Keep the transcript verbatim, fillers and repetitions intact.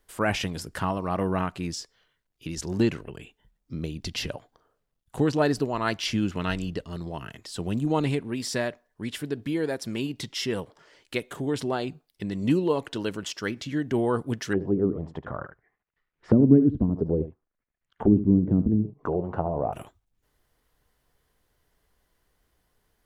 refreshing as the Colorado Rockies. It is literally made to chill. Coors Light is the one I choose when I need to unwind. So when you want to hit reset, reach for the beer that's made to chill. Get Coors Light in the new look delivered straight to your door with Drizzly or Instacart. Celebrate responsibly. Coors Brewing Company, Golden, Colorado.